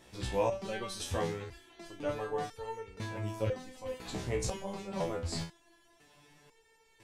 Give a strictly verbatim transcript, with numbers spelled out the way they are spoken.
as well. Legos is from, from Denmark, where I'm from, and, and he thought it would be funny to paint some on the helmets.